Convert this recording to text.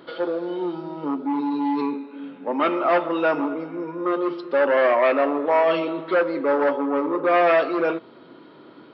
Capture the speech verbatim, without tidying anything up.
مبين ومن أظلم ممن افترى على الله الكذب وهو يدعى إلى